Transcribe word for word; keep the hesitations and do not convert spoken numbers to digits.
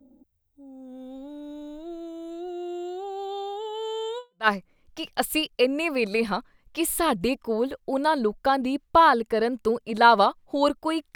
ਹੈ ਕਿ ਅਸੀਂ ਇੰਨੇ ਵਿਹਲੇ ਹਾਂ ਕਿ ਸਾਡੇ ਕੋਲ ਉਨ੍ਹਾਂ ਲੋਕਾਂ ਦੀ ਭਾਲ ਕਰਨ ਤੋਂ ਇਲਾਵਾ ਹੋਰ ਕੋਈ